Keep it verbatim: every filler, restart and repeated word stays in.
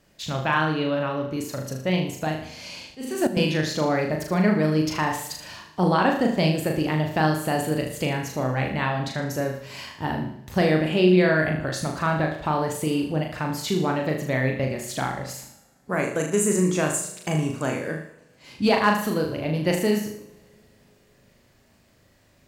value and all of these sorts of things. But this is a major story that's going to really test a lot of the things that the N F L says that it stands for right now in terms of um, player behavior and personal conduct policy when it comes to one of its very biggest stars. Right. Like, this isn't just any player. Yeah, absolutely. I mean, this is